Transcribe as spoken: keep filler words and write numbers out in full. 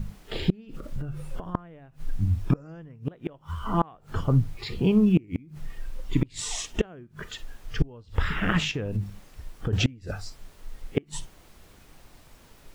Keep the fire burning. Let your heart continue to be stoked towards passion for Jesus. It's